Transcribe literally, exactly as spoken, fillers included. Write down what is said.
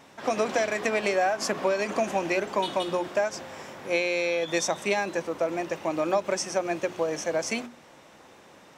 Las conductas de irritabilidad se pueden confundir con conductas eh, desafiantes totalmente, cuando no precisamente puede ser así.